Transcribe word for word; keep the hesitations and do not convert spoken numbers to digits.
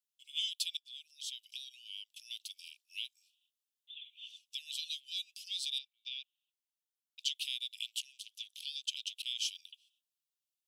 But when you attended the University of Illinois, I'm correct in that, right? There was only one president that educated in terms of their college education.